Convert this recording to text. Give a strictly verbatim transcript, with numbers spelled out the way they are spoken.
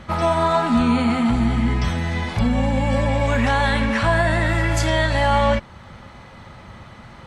荒野忽然看见了